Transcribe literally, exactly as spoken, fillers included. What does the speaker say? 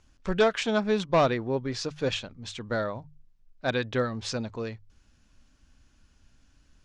"Production of his body will be sufficient, Mister Barrow," added Durham cynically.